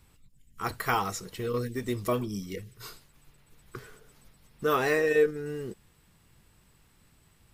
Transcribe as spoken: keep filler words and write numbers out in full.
a casa, ce ne siamo sentite in famiglia. No, ehm,